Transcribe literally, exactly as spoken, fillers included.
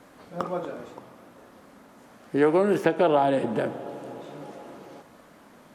يقولون استقر عليه الدم.